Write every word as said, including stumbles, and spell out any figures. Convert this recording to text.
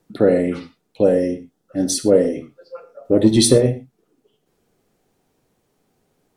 pray, play, and sway. What did you say?